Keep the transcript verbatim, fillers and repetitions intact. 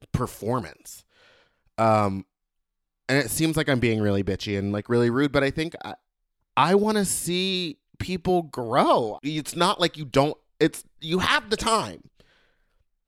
performance. Um, and it seems like I'm being really bitchy and like really rude, but I think I, I want to see people grow. It's not like you don't, it's, you have the time.